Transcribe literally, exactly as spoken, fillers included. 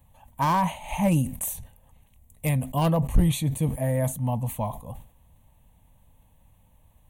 I hate an unappreciative ass motherfucker.